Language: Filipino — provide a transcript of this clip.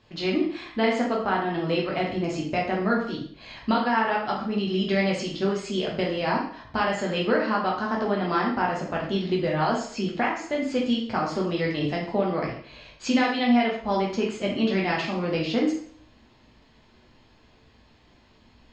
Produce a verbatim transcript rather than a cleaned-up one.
Virgin dahil sa pagpano ng Labour M P na si Becca Murphy. Magkaharap ang community leader na si Josie Abella para sa Labour habang kakatawa naman para sa Partido Liberal si Frankston City Council Mayor Nathan Conroy. Sinabi ng Head of Politics and International Relations